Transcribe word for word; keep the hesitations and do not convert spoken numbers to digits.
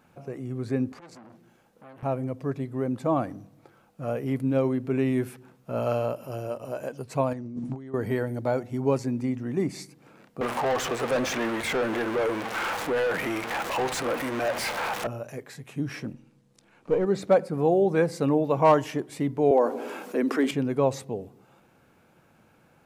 that he was in prison having a pretty grim time, uh, even though we believe uh, uh, at the time we were hearing about he was indeed released, but of course was eventually returned in Rome, where he ultimately met uh, execution. But irrespective of all this and all the hardships he bore in preaching the gospel,